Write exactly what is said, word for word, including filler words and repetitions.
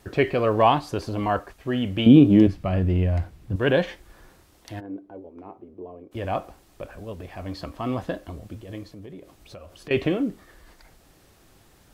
Particular Ross, this is a Mark three B used by the, uh, the British, and I will not be blowing it up, but I will be having some fun with it, and we'll be getting some video. So stay tuned.